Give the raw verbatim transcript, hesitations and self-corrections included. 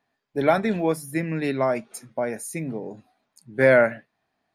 The landing was dimly lighted by a single, bare